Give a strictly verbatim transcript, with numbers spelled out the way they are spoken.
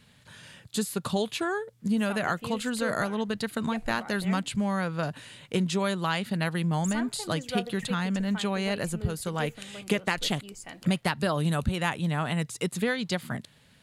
just the culture, you know, that our cultures are, are a little bit different like that. There's much more of a enjoy life in every moment, like take your time and enjoy it, as opposed to like get that check, make that bill, you know, pay that, you know, and it's it's very different.